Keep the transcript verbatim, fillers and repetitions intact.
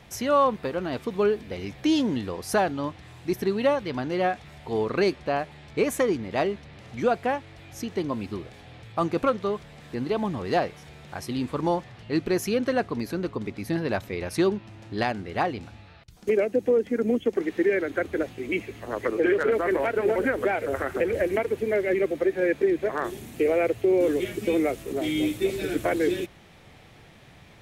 La Federación Peruana de Fútbol del Team Lozano distribuirá de manera correcta ese dineral. Yo acá sí tengo mis dudas, aunque pronto tendríamos novedades. Así lo informó el presidente de la Comisión de Competiciones de la Federación, Lander Aleman. Mira, no te puedo decir mucho porque sería adelantarte las primicias. Ajá, pero pero yo creo que el martes, no, claro, el, el martes una, hay una conferencia de prensa Ajá. que va a dar todos los que son las, las, las principales